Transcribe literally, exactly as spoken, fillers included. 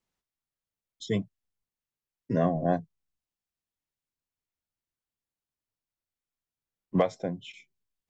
sim. Não, é bastante.